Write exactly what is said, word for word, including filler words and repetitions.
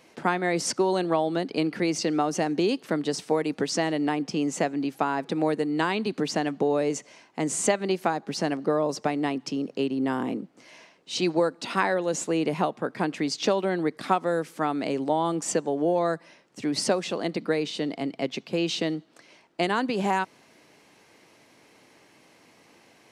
Primary school enrollment increased in Mozambique from just forty percent in nineteen seventy-five to more than ninety percent of boys and seventy-five percent of girls by nineteen eighty-nine. She worked tirelessly to help her country's children recover from a long civil war through social integration and education. And on behalf